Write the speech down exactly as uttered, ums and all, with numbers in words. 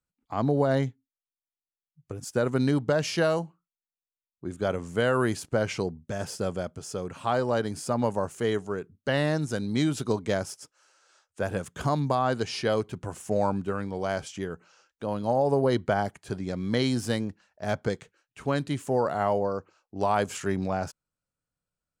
I'm away. But instead of a new best show, we've got a very special best of episode highlighting some of our favorite bands and musical guests that have come by the show to perform during the last year, going all the way back to the amazing, epic twenty-four hour live stream last